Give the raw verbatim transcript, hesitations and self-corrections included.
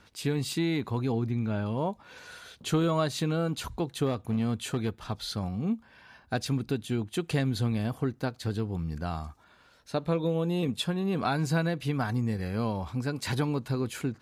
지현 씨 거기 어딘가요? 조영아 씨는 첫 곡 좋았군요. 추억의 팝송. 아침부터 쭉쭉 감성에 홀딱 젖어봅니다. 사팔공오 님, 천희님 안산에 비 많이 내려요. 항상 자전거 타고 출,